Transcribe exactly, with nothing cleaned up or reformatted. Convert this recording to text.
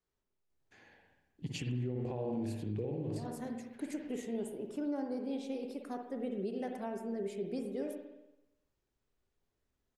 iki milyon pound'un üstünde Ya olmasa. sen çok küçük düşünüyorsun. iki milyon dediğin şey iki katlı bir villa tarzında bir şey. Biz diyoruz